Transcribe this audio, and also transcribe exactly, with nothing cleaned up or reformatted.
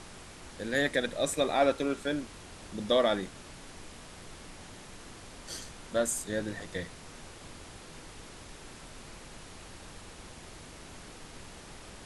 اللي هي كانت اصلا قاعده طول الفيلم بتدور عليه. بس هي دي الحكايه.